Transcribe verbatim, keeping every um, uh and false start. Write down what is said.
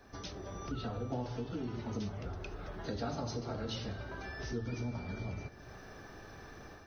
一下我把我后头的一个房子卖了，再加上手上的钱，十分钟大的房子。